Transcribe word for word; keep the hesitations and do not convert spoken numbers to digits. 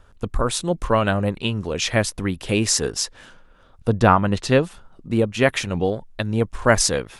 The personal pronoun in English has three cases: the dominative, the objectionable, and the oppressive.